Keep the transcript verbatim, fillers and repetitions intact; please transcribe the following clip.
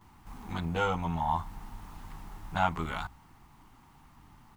เหมือนเดิมอะหมอน่าเบื่อ